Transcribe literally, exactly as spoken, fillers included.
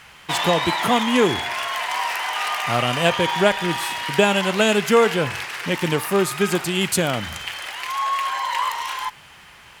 It's called Become You, out on Epic Records. They're down in Atlanta, Georgia, making their first visit to E-Town.